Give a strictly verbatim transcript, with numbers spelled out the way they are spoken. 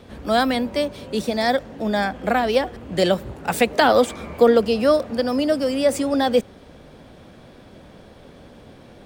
nuevamente y generar una rabia de los afectados con lo que yo denomino que hoy día ha sido una